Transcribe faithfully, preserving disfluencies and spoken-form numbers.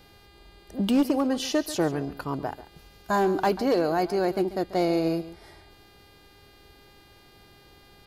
Do you think women should serve in combat? Um, I do. I do. I think that they